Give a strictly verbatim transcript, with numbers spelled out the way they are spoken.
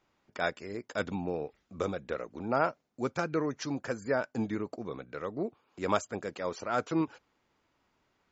ቃቄ ቀድሞ በመደረጉና ወታደሮቹም ከዚያ እንዲርቁ በመደረጉ የማስጠንቀቂያው ስርዓትም